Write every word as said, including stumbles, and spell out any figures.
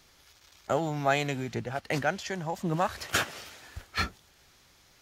Oh meine Güte, der hat einen ganz schönen Haufen gemacht.